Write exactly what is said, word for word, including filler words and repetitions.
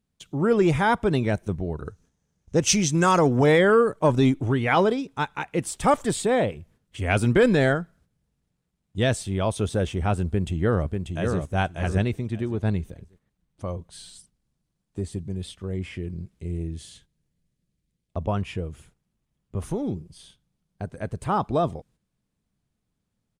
really happening at the border, that she's not aware of the reality. I, I, it's tough to say. She hasn't been there. Yes, she also says she hasn't been to Europe, into as Europe. If that has if, anything to do with if, anything. Folks, this administration is a bunch of buffoons at the, at the top level.